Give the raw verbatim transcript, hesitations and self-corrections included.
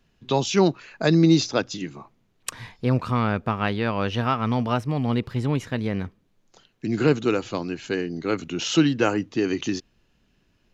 détention administrative. Et on craint par ailleurs, Gérard, un embrasement dans les prisons israéliennes. Une grève de la faim, en effet, une grève de solidarité avec les